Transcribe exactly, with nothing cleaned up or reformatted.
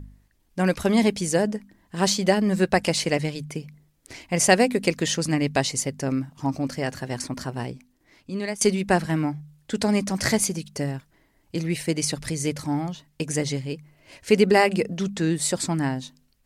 Dans le premier épisode, Rachida ne veut pas cacher la vérité. Elle savait que quelque chose n'allait pas chez cet homme, rencontré à travers son travail. Il ne la séduit pas vraiment, tout en étant très séducteur. Il lui fait des surprises étranges, exagérées, fait des blagues douteuses sur son âge.